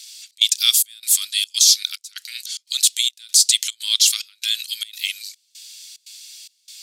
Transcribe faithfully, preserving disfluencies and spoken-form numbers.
Biedt afwehren von den russischen Attacken und bietet diplomatisch verhandeln um ein Ende.